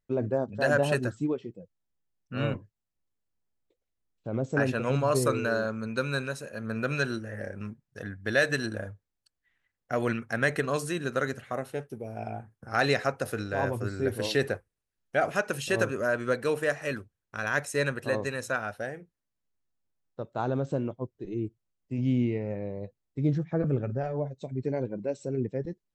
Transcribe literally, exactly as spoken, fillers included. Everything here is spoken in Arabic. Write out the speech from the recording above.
يقول لك دهب فعلا، دهب دهب شتاء. وسيوه شتاء. اه. امم. فمثلا عشان هم تحب. اصلا من ضمن الناس، من ضمن ال- البلاد ال- او الاماكن قصدي اللي درجه الحراره فيها بتبقى عاليه حتى في ال صعبه في في ال الصيف، في اه. الشتاء. لا، حتى في الشتاء اه. بيبقى بيبقى الجو فيها حلو، على عكس هنا بتلاقي اه. الدنيا ساقعه، فاهم. طب تعالى مثلا نحط ايه، تيجي آه، تيجي نشوف حاجه في الغردقه. واحد صاحبي طلع الغردقه السنه اللي فاتت،